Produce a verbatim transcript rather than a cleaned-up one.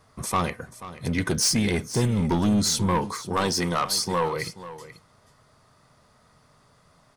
fire, and you could see a thin blue smoke rising up slowly.